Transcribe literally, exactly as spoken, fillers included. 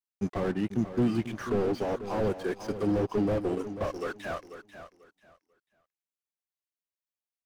party completely controls all politics at the local level in Butler County.